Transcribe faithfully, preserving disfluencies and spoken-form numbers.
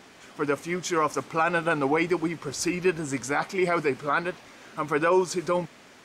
for the future of the planet, and the way that we proceeded is exactly how they planned it. And for those who don't